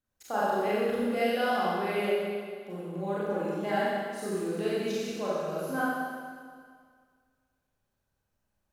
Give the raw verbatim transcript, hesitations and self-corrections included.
फांतोडेर उठून गेल्लों हांव वेळेर, पूण मोड पडिल्ल्यान सुर्योदय दिश्टी पडलोच ना.